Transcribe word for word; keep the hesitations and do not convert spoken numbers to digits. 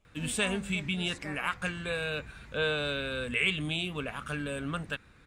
يساهم في بنية العقل العلمي والعقل المنطقي.